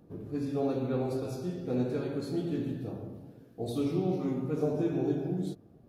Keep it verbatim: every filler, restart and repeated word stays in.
Président de la gouvernance spatiale, planétaire et cosmique, Edwita. En ce jour, je vais vous présenter mon épouse,